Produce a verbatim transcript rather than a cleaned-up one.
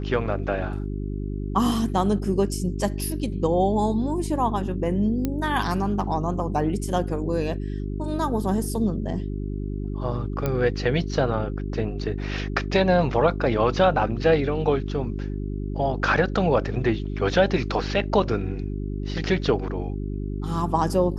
기억난다, 야. 아, 나는 그거 진짜 축이 너무 싫어가지고 맨날 안 한다고 안 한다고 난리치다 결국에 혼나고서 했었는데. 아, 그 왜 재밌잖아. 그때 이제, 그때는 뭐랄까, 여자, 남자 이런 걸 좀, 어, 가렸던 것 같아. 근데 여자애들이 더 셌거든. 실질적으로. 아, 맞아.